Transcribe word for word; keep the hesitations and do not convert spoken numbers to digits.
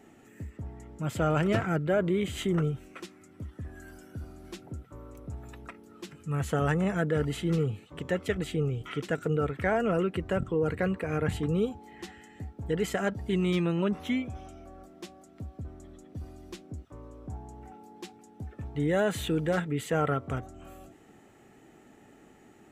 Masalahnya ada di sini. Masalahnya ada di sini. Kita cek di sini. Kita kendorkan lalu kita keluarkan ke arah sini. Jadi saat ini mengunci, dia sudah bisa rapat.